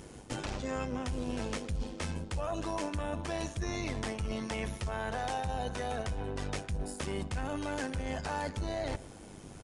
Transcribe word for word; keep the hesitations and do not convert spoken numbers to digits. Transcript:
Jamani, wangu mapenzi mimi ni faraja, sitamani aje.